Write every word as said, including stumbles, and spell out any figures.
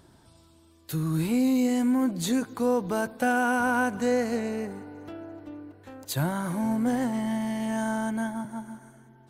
तू ही ये मुझको बता दे, चाहूं मैं आना